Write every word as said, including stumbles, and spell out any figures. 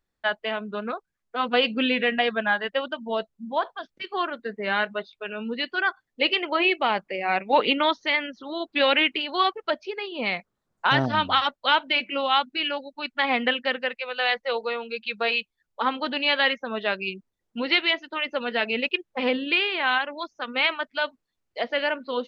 जाते हम दोनों, तो भाई गुल्ली डंडा ही बना देते। वो तो बहुत बहुत मस्तीखोर होते थे यार बचपन में, मुझे तो ना। लेकिन वही बात है यार, वो इनोसेंस, वो प्योरिटी, वो अभी बची नहीं है। आज हाँ हम आप आप देख लो, आप भी लोगों को इतना हैंडल कर करके मतलब ऐसे हो गए होंगे कि भाई हमको दुनियादारी समझ आ गई। मुझे भी ऐसे थोड़ी समझ आ गई, लेकिन पहले यार वो समय मतलब, ऐसे अगर हम सोच